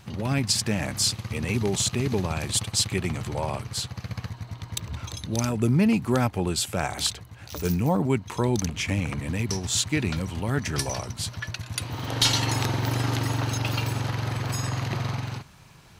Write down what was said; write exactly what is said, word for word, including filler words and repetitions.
Wide stance enables stabilized skidding of logs. While the Mini Grapple is fast, the Norwood probe and chain enables skidding of larger logs.